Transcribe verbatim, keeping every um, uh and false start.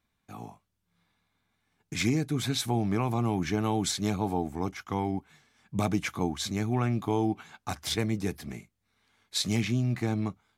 Jo. Žije tu se svou milovanou ženou Sněhovou Vločkou, babičkou Sněhulenkou a třemi dětmi. Sněžínkem,